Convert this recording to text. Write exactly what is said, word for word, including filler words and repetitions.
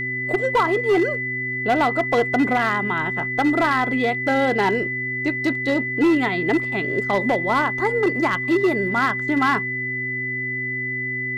คุ้มกว่าเห็นเห็นแล้วเราก็เปิดตำรามาค่ะตำรารีแอคเตอร์นั้นจึ๊บจึ๊บจึ๊บนี่ไงน้ำแข็งเขาบอกว่าถ้ามันอยากให้เย็นมากใช่ไหม